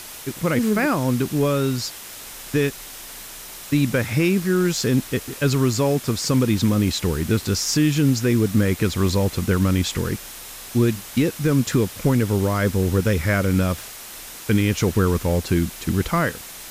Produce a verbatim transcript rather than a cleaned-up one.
what I mm-hmm. found was that the behaviors and as a result of somebody's money story, those decisions they would make as a result of their money story would get them to a point of arrival where they had enough financial wherewithal to, to retire.